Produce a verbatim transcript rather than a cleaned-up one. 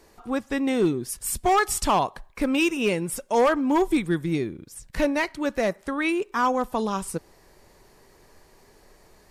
with the news, sports talk, comedians, or movie reviews. Connect with that three-hour philosophy.